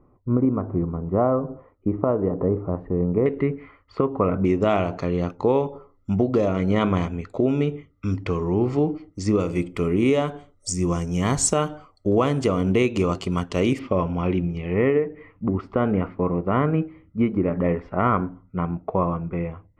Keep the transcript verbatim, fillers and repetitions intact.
Mlima Kilimanjaro, hifadhi ya taifa ya Serengeti, soko la bidhaa la Kariakoo, mbuga ya wanyama ya Mikumi, mto Ruvu, ziwa Victoria, ziwa Nyasa, uwanja wa ndege wa kimataifa wa Mwalimu Nyerere, bustani ya Forodhani, jiji la Dar es Salaam na mkoa wa Mbeya.